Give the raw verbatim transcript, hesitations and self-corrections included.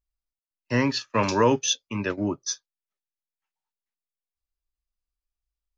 Hangs from ropes in the woods.